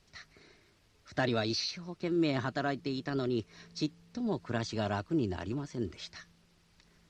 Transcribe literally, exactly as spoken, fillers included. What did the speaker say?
二人は一生懸命働いていたのに、ちっとも暮らしが楽になりませんでした。